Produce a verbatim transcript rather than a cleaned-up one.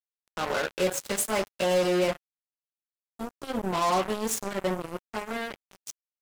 color. It's just like a mauve sort of a nude color. It's